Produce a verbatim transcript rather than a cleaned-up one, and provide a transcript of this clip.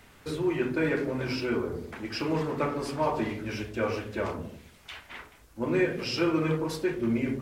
Те, як вони жили, якщо можна так назвати їхнє життя життям. Вони жили не в простих домівках,